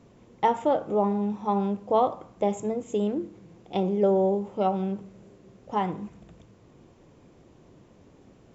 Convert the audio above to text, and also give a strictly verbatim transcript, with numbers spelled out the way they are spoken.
Alfred Wong Hong Kwok Desmond Sim and Loh Hoong Kwan